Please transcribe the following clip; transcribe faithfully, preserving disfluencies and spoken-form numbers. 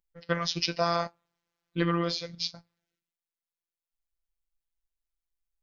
per una società libero professionista.